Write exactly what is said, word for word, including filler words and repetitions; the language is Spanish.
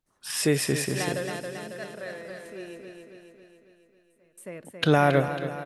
Sí, sí, sí, sí. Claro, al revés, sí. Ser, claro.